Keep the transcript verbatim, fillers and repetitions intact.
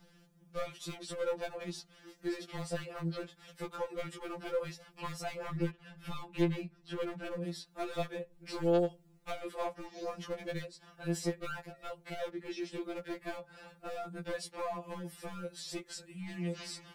Both teams to win on penalties. This is plus eight hundred for Congo to win on penalties. Plus eight hundred for Guinea to win on penalties. I love it. Draw. Over after one hundred twenty minutes, and then sit back and not care because you're still going to pick out uh, the best part of uh, six units.